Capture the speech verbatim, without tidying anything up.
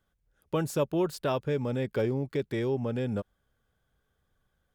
પણ સપોર્ટ સ્ટાફે મને કહ્યું કે તેઓ મને ન